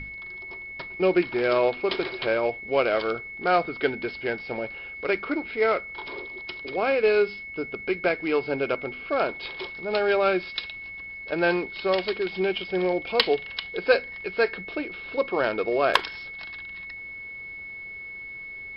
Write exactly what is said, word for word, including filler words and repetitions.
No big deal. Flip its tail. Whatever. Mouth is going to disappear in some way. But I couldn't figure out why it is that the big back wheels ended up in front. And then I realized, and then, so I was like, it's an interesting little puzzle. It's that, it's that complete flip around of the legs.